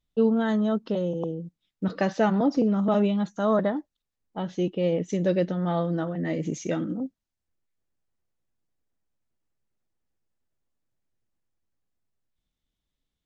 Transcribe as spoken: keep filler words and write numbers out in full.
un año que nos casamos y nos va bien hasta ahora, así que siento que he tomado una buena decisión, ¿no?